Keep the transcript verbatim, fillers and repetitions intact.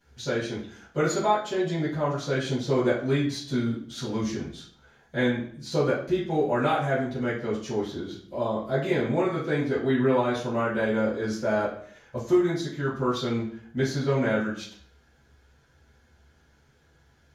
conversation, but it's about changing the conversation so that leads to solutions, and so that people are not having to make those choices. Uh, again, one of the things that we realize from our data is that a food insecure person misses on average